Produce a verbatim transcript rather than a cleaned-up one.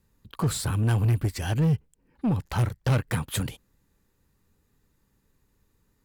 को सामना हुने विचारले म थरथर काँप्छु नि।